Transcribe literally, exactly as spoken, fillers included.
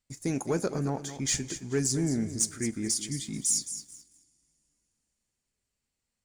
You think whether or not he should resume his previous duties.